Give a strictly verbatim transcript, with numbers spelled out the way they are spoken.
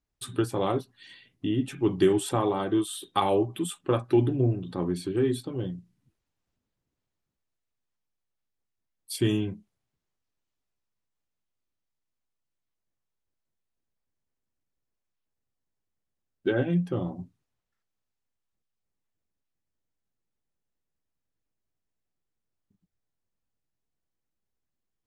super salários e, tipo, deu salários altos para todo mundo. Talvez seja isso também. Sim, é, então.